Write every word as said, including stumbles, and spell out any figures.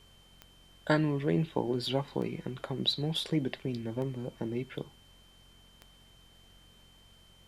Annual rainfall is roughly and comes mostly between November and April.